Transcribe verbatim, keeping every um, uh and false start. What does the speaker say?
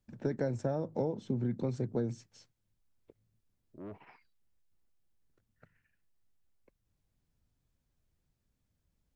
estar cansado o sufrir consecuencias. Uf,